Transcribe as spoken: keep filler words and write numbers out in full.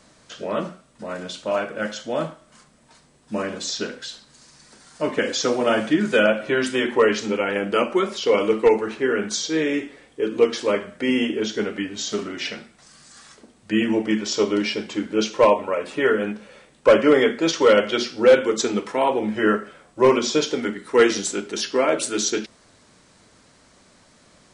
one minus five x one minus six. Okay, so when I do that, here's the equation that I end up with. So I look over here and see, it looks like B is going to be the solution. B will be the solution to this problem right here. And by doing it this way, I've just read what's in the problem here, wrote a system of equations that describes this situation.